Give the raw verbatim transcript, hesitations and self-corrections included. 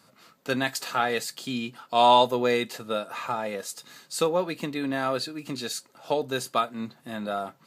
the next highest key all the way to the highest. So what we can do now is we can just hold this button and uh,